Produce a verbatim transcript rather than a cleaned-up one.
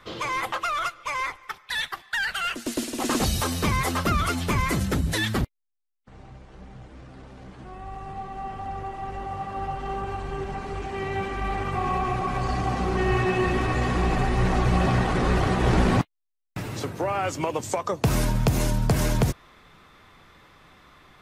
Surprise, motherfucker.